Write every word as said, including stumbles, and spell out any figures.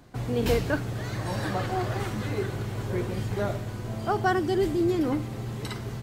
Nito. Oh, parang ganun din yan, no?